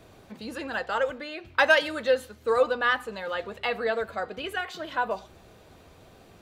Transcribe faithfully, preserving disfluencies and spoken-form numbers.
confusing than I thought it would be. I thought you would just throw the mats in there like with every other car, but these actually have a